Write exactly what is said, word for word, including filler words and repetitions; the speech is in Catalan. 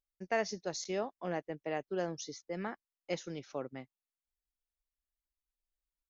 representa la situació on la temperatura d'un sistema és uniforme.